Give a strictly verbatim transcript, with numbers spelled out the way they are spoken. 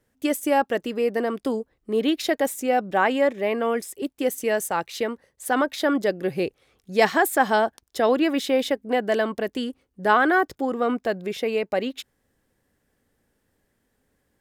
इत्यस्य प्रतिवेदनं तु निरीक्षकस्य ब्रायर् रेनोल्ड्स् इत्यस्य साक्ष्यं समक्षं जगृहे, यः सः चौर्यविशेषज्ञदलं प्रति दानात् पूर्वं तद्विषये परीक्षणं कृतवान्।